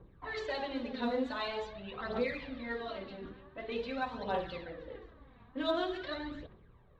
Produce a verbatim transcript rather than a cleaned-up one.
Number seven in the Cummins I S V are very comparable engines, but they do have a lot of differences. And although the Cummins